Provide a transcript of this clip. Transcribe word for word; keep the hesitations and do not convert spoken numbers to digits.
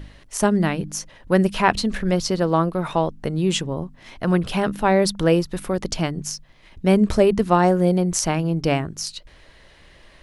Some nights, when the captain permitted a longer halt than usual, and when campfires blazed before the tents, men played the violin and sang and danced.